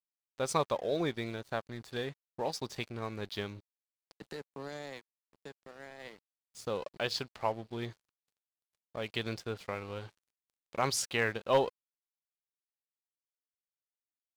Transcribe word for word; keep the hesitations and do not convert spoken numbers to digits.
that's not the only thing that's happening today. We're also taking on the gym. Hip hooray, hip hooray. So I should probably like get into this right away. But I'm scared. Oh.